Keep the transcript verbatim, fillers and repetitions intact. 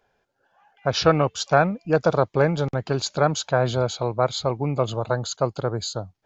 Això no obstant, hi ha terraplens en aquells trams que haja de salvar-se algun dels barrancs que el travessa.